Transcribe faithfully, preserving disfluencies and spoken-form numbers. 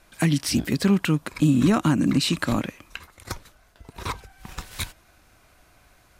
Alicji Pietruczuk i Joanny Sikory.